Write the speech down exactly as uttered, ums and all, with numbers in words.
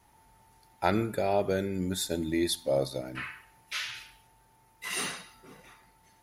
Angaben müssen lesbar sein.